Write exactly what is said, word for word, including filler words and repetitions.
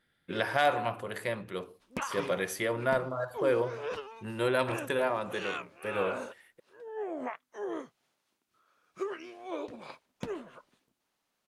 Las armas, por ejemplo, si aparecía un arma del juego, no la mostraban, pero, pero